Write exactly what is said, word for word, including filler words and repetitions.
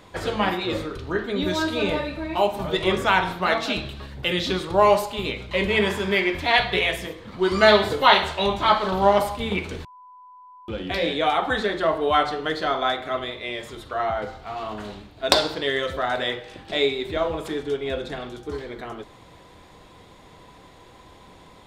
Somebody is ripping you the skin off of the inside of my cheek, and it's just raw skin. And then it's a nigga tap dancing with metal spikes on top of the raw skin. Hey, y'all, I appreciate y'all for watching. Make sure y'all like, comment, and subscribe. Um, another Finarios Friday. Hey, if y'all want to see us do any other challenges, put it in the comments.